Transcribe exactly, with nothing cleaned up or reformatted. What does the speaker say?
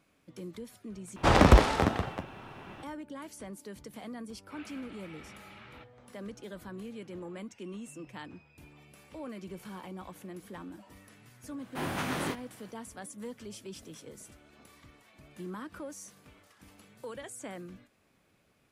Mit den Düften, die sie... Airwick LifeSense-Düfte verändern sich kontinuierlich, damit Ihre Familie den Moment genießen kann, ohne die Gefahr einer offenen Flamme. Somit bleibt die Zeit für das, was wirklich wichtig ist. Wie Markus oder Sam.